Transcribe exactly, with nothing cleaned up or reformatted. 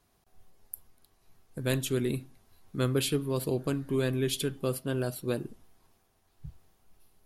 Eventually, membership was opened to enlisted personnel as well.